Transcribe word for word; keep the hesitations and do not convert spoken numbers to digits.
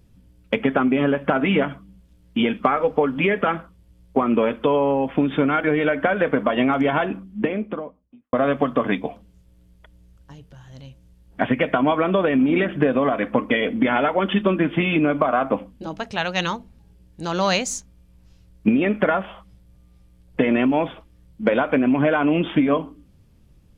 es que también es la estadía y el pago por dieta cuando estos funcionarios y el alcalde pues vayan a viajar dentro y fuera de Puerto Rico. Ay, padre. Así que estamos hablando de miles de dólares, porque viajar a Washington D C no es barato. No, pues claro que no, no lo es. Mientras tenemos, ¿verdad? Tenemos el anuncio